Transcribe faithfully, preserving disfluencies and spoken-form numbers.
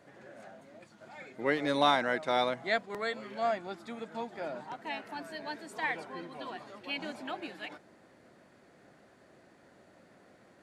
We're waiting in line, right, Tyler? Yep, we're waiting in line. Let's do the polka. Okay, once it, once it starts, we'll, we'll do it. Can't do it to no music.